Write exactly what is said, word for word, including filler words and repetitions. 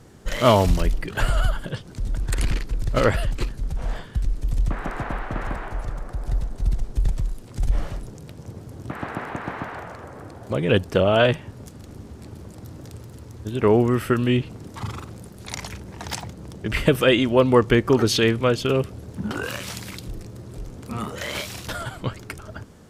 Oh my god. Alright. Am I gonna die? Is it over for me? Maybe if I eat one more pickle to save myself?